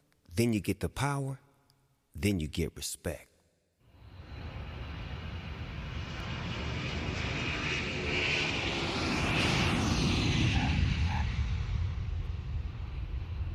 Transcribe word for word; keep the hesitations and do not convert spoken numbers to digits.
then you get the power, then you get respect.